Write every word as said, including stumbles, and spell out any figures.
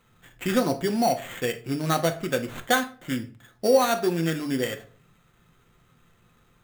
Ci sono più mosse in una partita di scacchi o atomi nell'universo?